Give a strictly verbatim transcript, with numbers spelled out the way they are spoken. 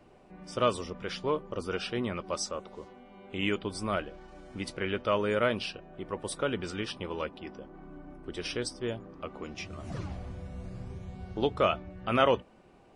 Сразу же пришло разрешение на посадку. Ее тут знали, ведь прилетала и раньше, и пропускали без лишней волокиты. Путешествие окончено. «Лука, а народ